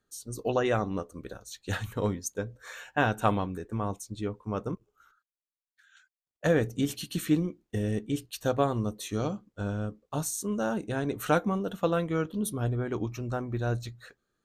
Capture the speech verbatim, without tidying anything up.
Olayı anladım birazcık yani o yüzden. Ha, tamam dedim. Altıncıyı okumadım. Evet, ilk iki film e, ilk kitabı anlatıyor. E, aslında yani fragmanları falan gördünüz mü? Hani böyle ucundan birazcık